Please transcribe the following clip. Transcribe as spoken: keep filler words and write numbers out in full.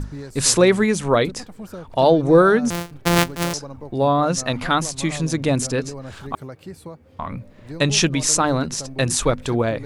If slavery is right, all words, laws, and constitutions against it are wrong and should be silenced and swept away.